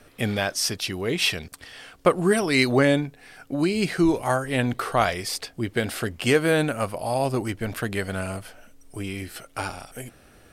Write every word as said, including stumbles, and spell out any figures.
in that situation. But really, when we who are in Christ, we've been forgiven of all that we've been forgiven of, we've uh,